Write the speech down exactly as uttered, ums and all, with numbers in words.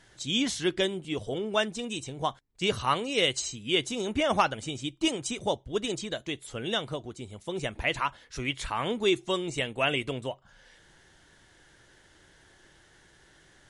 及时根据宏观经济情况及行业企业经营变化等信息，定期或不定期的对存量客户进行风险排查，属于常规风险管理动作。